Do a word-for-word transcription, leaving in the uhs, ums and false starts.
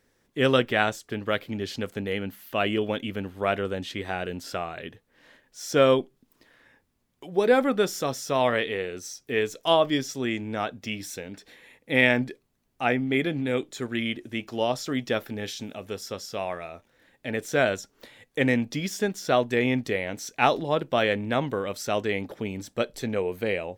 Illa gasped in recognition of the name, and Faile went even redder than she had inside. So, whatever the Sasara is, is obviously not decent, and I made a note to read the glossary definition of the Sasara, and it says, an indecent Saldean dance outlawed by a number of Saldean queens, but to no avail.